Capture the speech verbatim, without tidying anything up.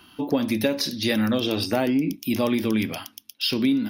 Quantitats generoses d'all i d'oli d'oliva, sovint